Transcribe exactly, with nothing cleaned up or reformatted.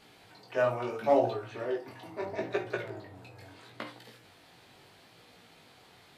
Kind of with holders, right?